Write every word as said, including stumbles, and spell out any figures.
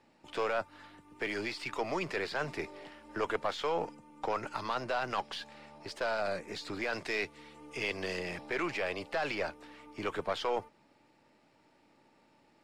Doctora, periodístico muy interesante lo que pasó con Amanda Knox, esta estudiante en eh, Perugia, en Italia, y lo que pasó